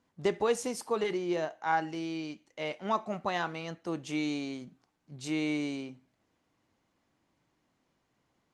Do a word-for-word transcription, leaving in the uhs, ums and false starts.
Depois você escolheria ali é, um acompanhamento de, de